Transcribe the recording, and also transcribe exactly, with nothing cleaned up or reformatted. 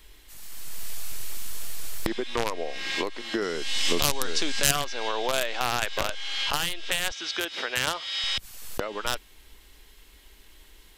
Keep it normal. Looking good. Looking oh, we're good. At two thousand. We're way high, but high and fast is good for now. Yeah, we're not